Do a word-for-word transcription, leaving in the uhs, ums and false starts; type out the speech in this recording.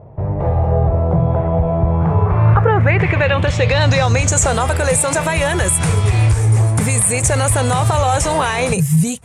Aproveita que o verão tá chegando e aumente a sua nova coleção de Havaianas. Visite a nossa nova loja online.